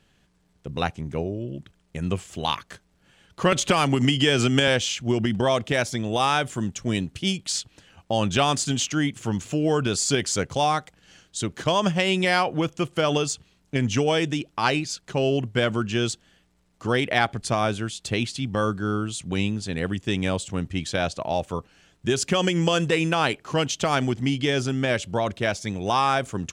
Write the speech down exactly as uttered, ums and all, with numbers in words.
The black and gold in the flock. Crunch Time with Miguez and Mesh will be broadcasting live from Twin Peaks on Johnston Street from four to six o'clock. So come hang out with the fellas. Enjoy the ice-cold beverages, great appetizers, tasty burgers, wings, and everything else Twin Peaks has to offer. This coming Monday night, Crunch Time with Miguez and Mesh broadcasting live from